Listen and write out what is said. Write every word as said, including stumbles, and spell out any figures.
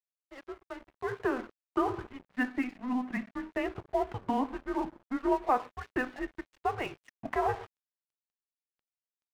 é bastante importante. Tanto de dezesseis vírgula três por cento quanto doze vírgula quatro por cento respectivamente. O que ela